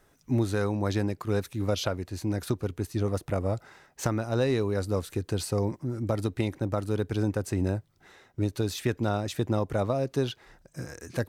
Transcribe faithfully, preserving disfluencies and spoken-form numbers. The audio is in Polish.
Muzeum Łazienek Królewskich w Warszawie. To jest jednak super prestiżowa sprawa. Same aleje ujazdowskie też są bardzo piękne, bardzo reprezentacyjne. Więc to jest świetna, świetna oprawa, ale też tak